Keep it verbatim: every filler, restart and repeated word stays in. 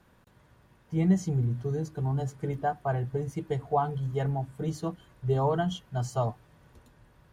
Tiene similitudes con una escrita para el príncipe Juan Guillermo Friso de Orange-Nassau.